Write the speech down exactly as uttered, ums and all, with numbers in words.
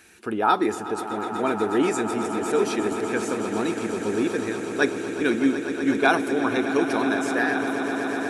pretty obvious at this point. One of the reasons he's the associate is because some of the money people believe in him. Like, you know, you, you've got a former head coach on that staff.